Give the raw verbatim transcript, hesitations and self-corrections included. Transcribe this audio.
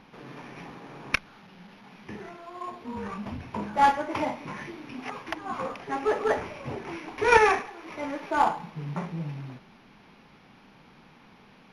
Dad, look at this. Now look, look. Never stop.